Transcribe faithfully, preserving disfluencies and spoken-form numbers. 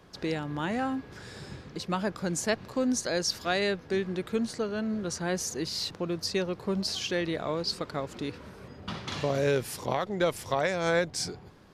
Bea Meyer. Ich mache Konzeptkunst als freie bildende Künstlerin. Das heißt, ich produziere Kunst, stelle die aus, verkaufe die. Bei Fragen der Freiheit